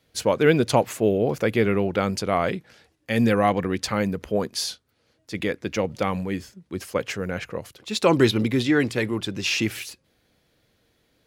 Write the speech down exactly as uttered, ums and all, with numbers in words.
spot. They're in the top four if they get it all done today, and they're able to retain the points to get the job done with, with Fletcher and Ashcroft. Just on Brisbane, because you're integral to the shift